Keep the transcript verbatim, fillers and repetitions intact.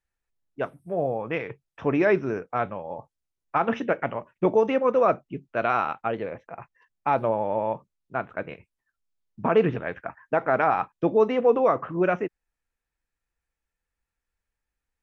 いや、もうね、とりあえず、あの、あの人、あの、どこでもドアって言ったら、あれじゃないですか。あの、なんですかね、バレるじゃないですか。だから、どこでもドアくぐらせ